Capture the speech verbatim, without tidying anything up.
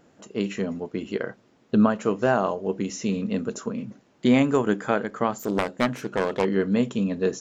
The atrium will be here. The mitral valve will be seen in between. The angle to cut across the left ventricle that you're making in this